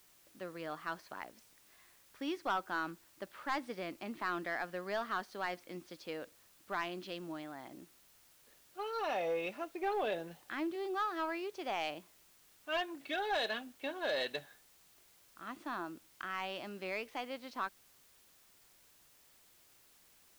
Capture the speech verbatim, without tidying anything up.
The Real Housewives. Please welcome the president and founder of the Real Housewives Institute, Brian J. Moylan. Hi, how's it going? I'm doing well. How are you today? I'm good. I'm good. Awesome. I am very excited to talk